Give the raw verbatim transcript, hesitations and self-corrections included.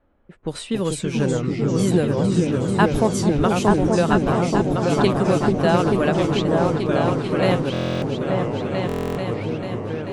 Pour suivre ce jeune homme, dix-neuf ans, apprenti marchand de couleur à Paris. Quelques mois plus tard, le voilà prochainement.